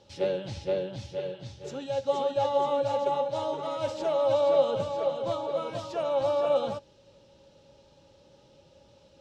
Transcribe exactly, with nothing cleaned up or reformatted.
توی گویا رجب غوغا شد غوغا شد